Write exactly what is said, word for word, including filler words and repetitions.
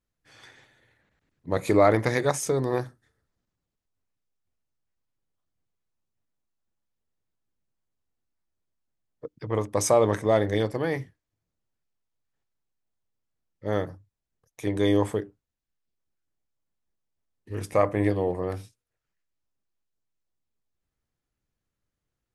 McLaren tá arregaçando, né? Temporada passada a McLaren ganhou também? Ah, quem ganhou foi Verstappen de novo, né?